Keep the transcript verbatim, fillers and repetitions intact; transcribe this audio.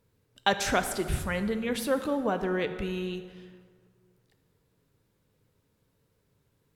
a trusted friend in your circle, whether it be